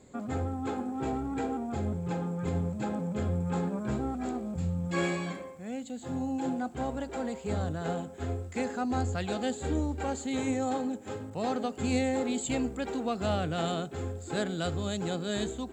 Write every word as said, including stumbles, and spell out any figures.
Ella es una pobre colegiala que jamás salió de su pasión, por doquier y siempre tuvo a gala ser la dueña de su